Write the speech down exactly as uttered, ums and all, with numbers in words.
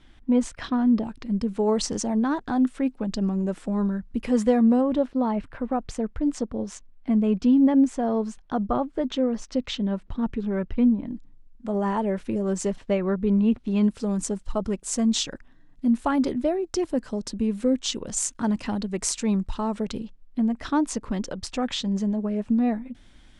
Misconduct and divorces are not unfrequent among the former because their mode of life corrupts their principles, and they deem themselves above the jurisdiction of popular opinion. The latter feel as if they were beneath the influence of public censure, and find it very difficult to be virtuous on account of extreme poverty and the consequent obstructions in the way of marriage.